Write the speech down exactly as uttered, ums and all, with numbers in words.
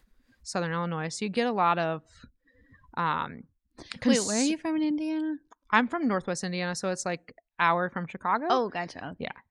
Southern Illinois. So you get a lot of um cons- Wait, where are you from in Indiana? I'm from Northwest Indiana, so it's like hour from Chicago. Oh, gotcha. Yeah.